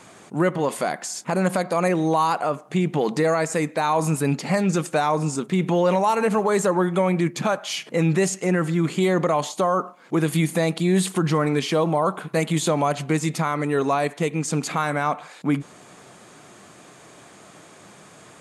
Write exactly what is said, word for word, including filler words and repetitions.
Ripple effects had an effect on a lot of people, dare I say thousands and tens of thousands of people in a lot of different ways that we're going to touch in this interview here, but I'll start with a few thank yous for joining the show. Mark, thank you so much. Busy time in your life, taking some time out. We